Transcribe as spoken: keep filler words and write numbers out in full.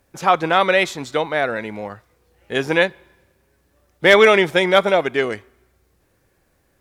It's how denominations don't matter anymore, isn't it? Man, we don't even think nothing of it, do we?